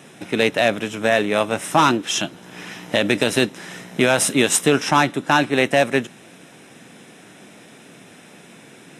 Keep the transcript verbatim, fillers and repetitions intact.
calculate average value of a function uh, because it, you are, you're still trying to calculate average